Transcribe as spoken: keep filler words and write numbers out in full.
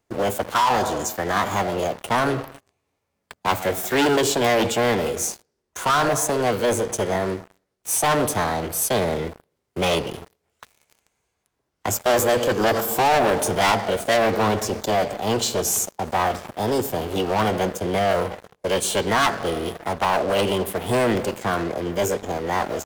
with apologies for not having yet come. After three missionary journeys, promising a visit to them sometime soon, maybe. I suppose they could look forward to that, but if they were going to get anxious about anything, he wanted them to know that it should not be about waiting for him to come and visit him. That was